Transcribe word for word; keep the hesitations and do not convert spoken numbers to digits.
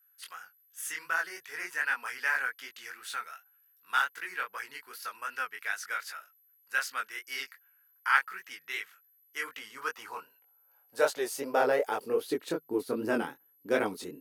सिम्बाले धेरैजना महिला र केटीहरूसँग मातृ र बहिनीको सम्बन्ध विकास गर्छ, जसमध्ये एक आकृति डेभ एउटी युवती हुन् जसले सिम्बालाई आफ्नो शिक्षकको सम्झना गराउँछिन्।